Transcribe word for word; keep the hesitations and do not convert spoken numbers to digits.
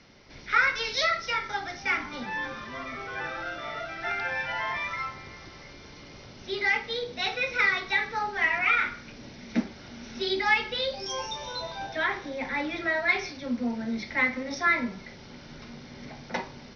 How do you jump over something? See, Dorothy? This is how I jump over a rock. See, Dorothy? Dorothy, I use my legs to jump over this crack in the sidewalk.